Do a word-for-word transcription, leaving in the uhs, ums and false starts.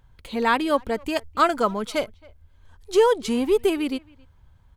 ખેલાડીઓ પ્રત્યે અણગમો છે, જેઓ જેવી તેવી રીતે